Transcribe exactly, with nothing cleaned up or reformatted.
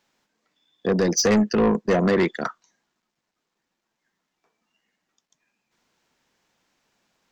desde el centro de América.